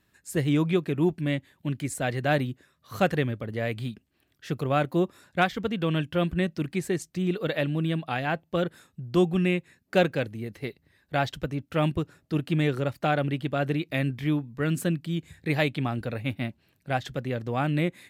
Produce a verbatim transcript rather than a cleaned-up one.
सहयोगियों के रूप में उनकी साझेदारी खतरे में पड़ जाएगी। शुक्रवार को राष्ट्रपति डोनाल्ड ट्रंप ने तुर्की से स्टील और एल्युमिनियम आयात पर दोगुने कर कर दिए थे। राष्ट्रपति ट्रंप तुर्की में गिरफ्तार अमेरिकी पादरी एंड्रयू ब्रंसन की रिहाई की मांग कर रहे हैं। राष्ट्रपति अर्दोआन ने